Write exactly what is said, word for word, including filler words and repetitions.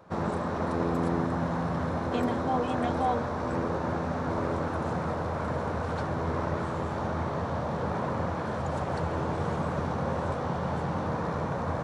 In the hole, in the hole.